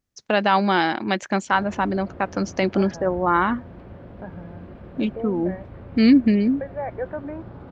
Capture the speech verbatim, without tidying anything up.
Pra dar uma, uma descansada, sabe? Não ficar tanto tempo no Aham, celular. aham. E Bem, tu? né? Uhum. Pois é, eu também